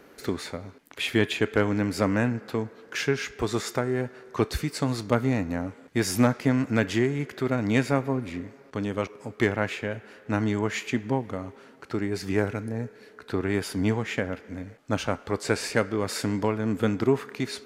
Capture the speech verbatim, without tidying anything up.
Chrystusa. W świecie pełnym zamętu krzyż pozostaje kotwicą zbawienia. Jest znakiem nadziei, która nie zawodzi, ponieważ opiera się na miłości Boga, który jest wierny, który jest miłosierny. Nasza procesja była symbolem wędrówki